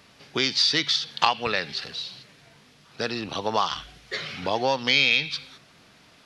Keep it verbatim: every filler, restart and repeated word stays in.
with six opulences. That is Bhagava. Bhagava means